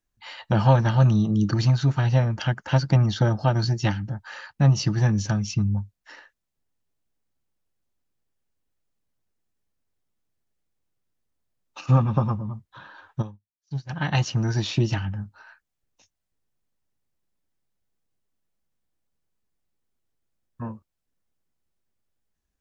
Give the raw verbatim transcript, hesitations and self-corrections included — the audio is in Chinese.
然后然后你你读心术发现他他是跟你说的话都是假的，那你岂不是很伤心吗？嗯，就是爱爱情都是虚假的。嗯